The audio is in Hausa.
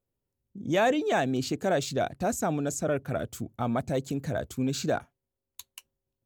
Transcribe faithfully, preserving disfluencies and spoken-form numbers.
Yarinya mai shekara shida ta samu nasarar karatu a matakin karatu na shida.